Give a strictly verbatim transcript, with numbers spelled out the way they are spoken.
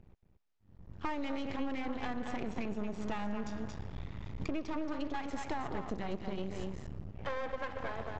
Hi Lily, come on in and set your things on the stand. Can you tell me what you'd like to start with today, please? Uh, the background.